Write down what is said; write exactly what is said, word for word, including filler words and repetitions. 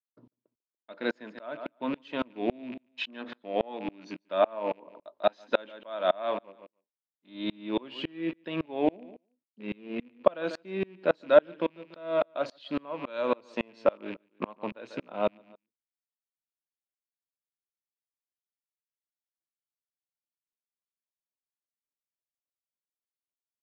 acrescentar que quando tinha gol, tinha fogos e tal, a cidade parava. E hoje tem gol e parece que a cidade toda tá assistindo novela, assim, sabe? Não acontece nada.